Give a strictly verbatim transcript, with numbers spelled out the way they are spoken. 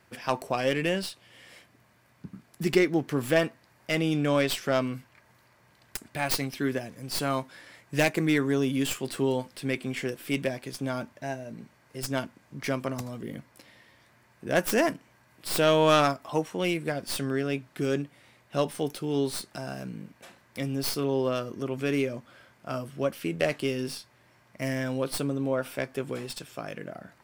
how quiet it is. The gate will prevent any noise from passing through that, and so that can be a really useful tool to making sure that feedback is not um, is not jumping all over you. That's it. So uh, hopefully you've got some really good, helpful tools um, in this little uh, little video of what feedback is and what some of the more effective ways to fight it are.